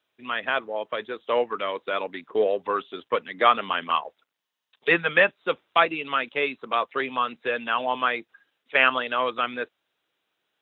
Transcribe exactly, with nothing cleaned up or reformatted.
in my head, well, if I just overdose, that'll be cool, versus putting a gun in my mouth. In the midst of fighting my case about three months in, now all my family knows I'm this